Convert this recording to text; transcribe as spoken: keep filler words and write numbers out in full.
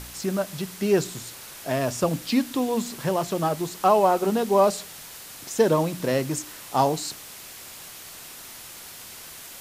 oficina de textos. É, são títulos relacionados ao agronegócio que serão entregues aos